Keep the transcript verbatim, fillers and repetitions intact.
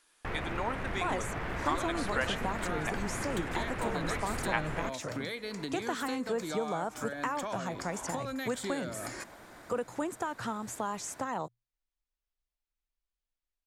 In the north of England, Plus, Prince only works with factories that use safe, ethical, and responsible manufacturing. Get the high-end goods you'll love without the high price tag with Quince. Go to quince dot com slash style